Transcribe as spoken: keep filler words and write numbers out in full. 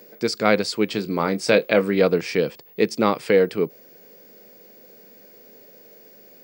this guy to switch his mindset every other shift. It's not fair to a